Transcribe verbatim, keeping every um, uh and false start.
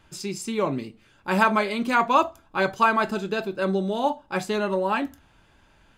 C C on me. I have my end cap up. I apply my touch of death with Emblem Wall. I stand on a line.